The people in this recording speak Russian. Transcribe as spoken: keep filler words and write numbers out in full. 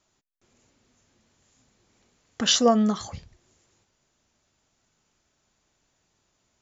пошла нахуй